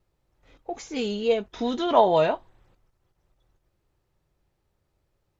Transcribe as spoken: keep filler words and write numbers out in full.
혹시 이게 부드러워요?